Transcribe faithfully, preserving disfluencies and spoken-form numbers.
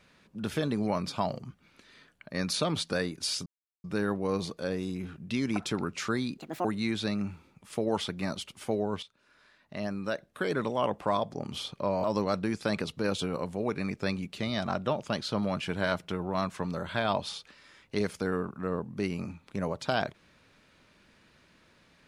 defending one's home. In some states, there was a duty to retreat before using force against force, and that created a lot of problems. Uh, although I do think it's best to avoid anything you can, I don't think someone should have to run from their house if they're, they're being, you know, attacked.